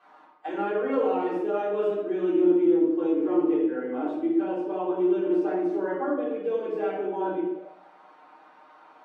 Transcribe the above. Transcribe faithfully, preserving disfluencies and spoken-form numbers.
And I realized that I wasn't really going to be able to play the drum kit very much because, well, when you live in a second-story apartment, you don't exactly want to be